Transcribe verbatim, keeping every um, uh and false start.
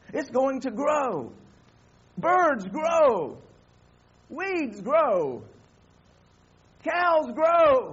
It's going to grow. Birds grow. Weeds grow. Cows grow.